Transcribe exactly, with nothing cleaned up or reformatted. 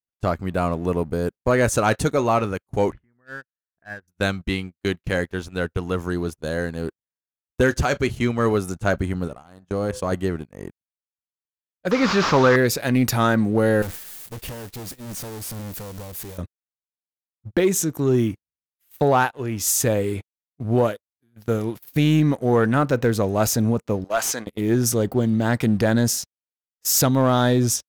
talking me down a little bit. But like I said, I took a lot of the quote humor as them being good characters, and their delivery was there, and it, their type of humor was the type of humor that I enjoy, so I gave it an eight. I think it's just hilarious anytime where the characters in Silver Sunny Philadelphia basically flatly say what the theme, or not that there's a lesson, what the lesson is. Like when Mac and Dennis summarize